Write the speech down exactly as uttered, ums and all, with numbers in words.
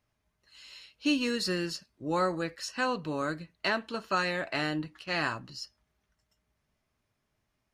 He uses Warwick's Hellborg amplifier and cabs.